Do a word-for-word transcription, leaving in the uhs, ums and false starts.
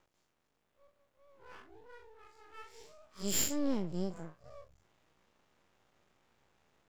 еще не обедал